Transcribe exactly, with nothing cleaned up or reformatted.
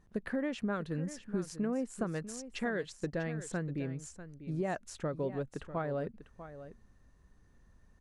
The Kurdish mountains, Kurdish whose snowy summits snowy cherished the dying sunbeams, yet struggled with the twilight.